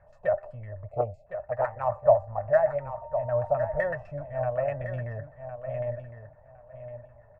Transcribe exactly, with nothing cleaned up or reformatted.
stuck here because I got knocked off my dragon and I was on a parachute and I landed here and